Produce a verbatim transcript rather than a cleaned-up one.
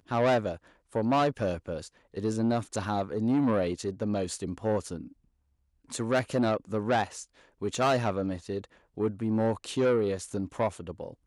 However, for my purpose, it is enough to have enumerated the most important. To reckon up the rest which I have omitted would be more curious than profitable.